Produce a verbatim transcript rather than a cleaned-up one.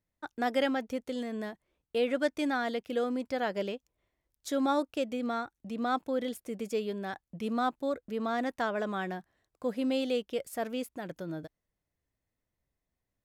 നഗരമധ്യത്തിൽ നിന്ന് എഴുപത്തിനാല് കിലോമീറ്റർ അകലെ, ചുമൗകെദിമ ദിമാപൂരിൽ സ്ഥിതി ചെയ്യുന്ന ദിമാപൂർ വിമാനത്താവളമാണ് കൊഹിമയിലേക്ക് സർവീസ് നടത്തുന്നത്.